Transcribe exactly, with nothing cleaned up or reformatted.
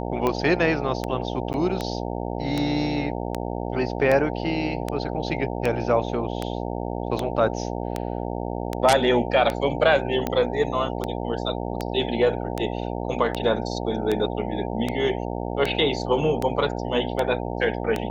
com você, né, os nossos planos futuros, e eu espero que você consiga realizar os seus suas vontades. Valeu, cara, foi um prazer, um prazer enorme poder conversar com você. Obrigado por ter compartilhado essas coisas aí da sua vida comigo. Eu acho que é isso, vamos, vamos pra cima aí que vai dar tudo certo pra gente.